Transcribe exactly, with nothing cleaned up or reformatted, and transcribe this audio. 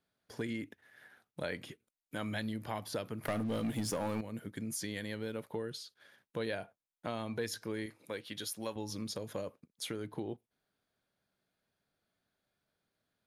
complete, like, a menu pops up in front of him. He's the only one who can see any of it, of course. But yeah, um, basically, like, he just levels himself up. It's really cool.